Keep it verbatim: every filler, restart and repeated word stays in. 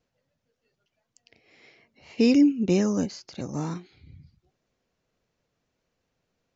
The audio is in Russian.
фильм белая стрела